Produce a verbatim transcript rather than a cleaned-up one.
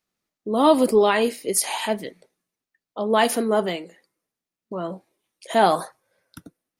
Love with life is heaven; a life unloving — well, hell.